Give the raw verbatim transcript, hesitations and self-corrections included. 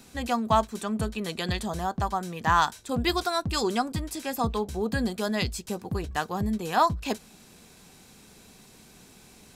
의견과 부정적인 의견을 전해왔다고 합니다. 좀비고등학교 운영진 측에서도 모든 의견을 지켜보고 있다고 하는데요. 캡